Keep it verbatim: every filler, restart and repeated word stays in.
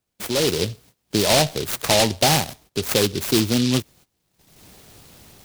Later, the office called back to say the season was